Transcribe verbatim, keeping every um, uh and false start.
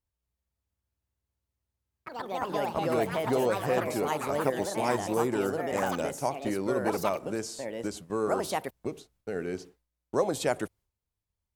Go ahead, go ahead to a couple slides later and uh, talk to you a little bit about this, this verse. Romans chapter. Whoops, there it is. Romans chapter